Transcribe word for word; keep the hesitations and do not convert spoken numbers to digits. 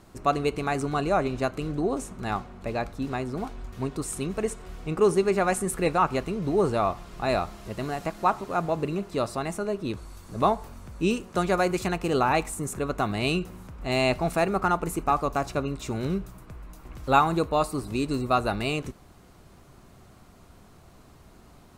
Vocês podem ver, tem mais uma ali, ó. A gente já tem duas, né, ó. Vou pegar aqui mais uma. Muito simples. Inclusive, já vai se inscrever, ó. Aqui já tem duas, ó. Aí, ó. Já temos até quatro abobrinhas aqui, ó. Só nessa daqui, tá bom? E, então já vai deixando aquele like, se inscreva também. É, confere meu canal principal, que é o Tática vinte e um. Lá onde eu posto os vídeos de vazamento.